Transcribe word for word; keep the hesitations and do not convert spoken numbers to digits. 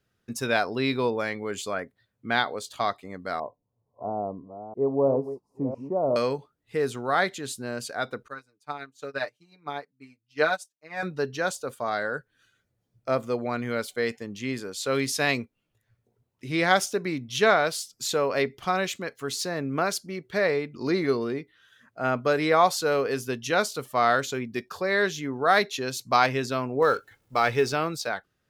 into that legal language like Matt was talking about. Um, it was to show his righteousness at the present time so that he might be just and the justifier of the one who has faith in Jesus. So he's saying he has to be just. So a punishment for sin must be paid legally, uh, but he also is the justifier. So he declares you righteous by his own work, by his own sacrifice.